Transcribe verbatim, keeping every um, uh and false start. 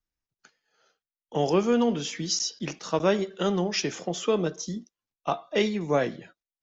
En revenant de Suisse, il travaille un an chez François Maty à Aywaille.